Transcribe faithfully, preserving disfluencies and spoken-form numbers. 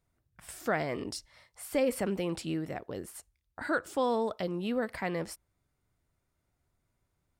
friend say something to you that was hurtful and you were kind of